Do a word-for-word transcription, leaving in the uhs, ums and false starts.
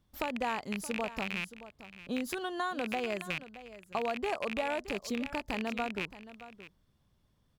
fada nsubɔtɔ ho. Nsu no na no bɛyɛ dzen. Ɔwɔ dɛ obiara tɔkyim kata ne ba do.